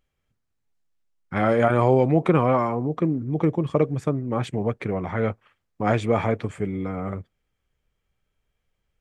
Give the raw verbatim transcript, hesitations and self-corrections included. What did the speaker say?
يعني هو ممكن هو ممكن ممكن يكون خرج مثلا معاش مبكر ولا حاجة، وعايش بقى حياته في ال